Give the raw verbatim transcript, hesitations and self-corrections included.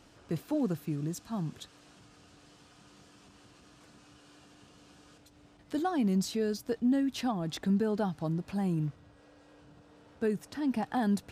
before the fuel is pumped. The line ensures that no charge can build up on the plane. Both tanker and